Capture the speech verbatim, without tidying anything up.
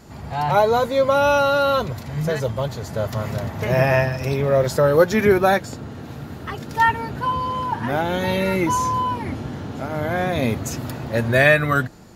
Uh, I love you, Mom! Mm-hmm. It says a bunch of stuff on there. Yeah, he wrote a story. What'd you do, Lex? I got her car! Nice! Alright. And then we're